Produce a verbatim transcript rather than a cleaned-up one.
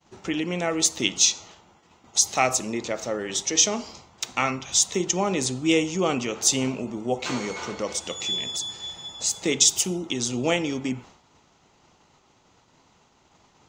preliminary stage starts immediately after registration, and stage one is where you and your team will be working on your product document. Stage two is when you'll be